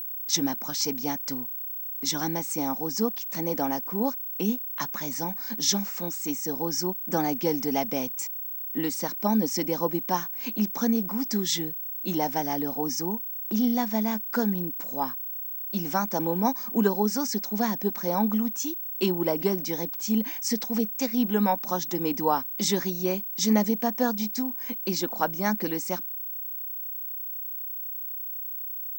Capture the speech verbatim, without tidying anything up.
Je m'approchais bientôt. Je ramassai un roseau qui traînait dans la cour et, à présent, j'enfonçai ce roseau dans la gueule de la bête. Le serpent ne se dérobait pas, il prenait goût au jeu. Il avala le roseau, il l'avala comme une proie. Il vint un moment où le roseau se trouva à peu près englouti et où la gueule du reptile se trouvait terriblement proche de mes doigts. Je riais, je n'avais pas peur du tout, et je crois bien que le serpent